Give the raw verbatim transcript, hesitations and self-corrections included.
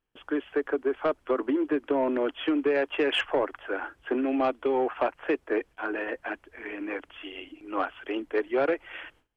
Scris că de fapt vorbim de două noțiuni de aceeași forță. Sunt numai două fațete ale energiei noastre interioare,